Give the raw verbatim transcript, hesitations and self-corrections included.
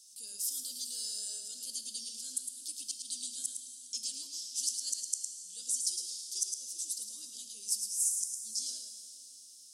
Que fin deux mille vingt-quatre, début deux mille vingt-cinq, et puis début deux mille vingt également, juste à la leurs études, qu'est-ce qui a fait justement, eh bien qu'ils ont, ont dit euh,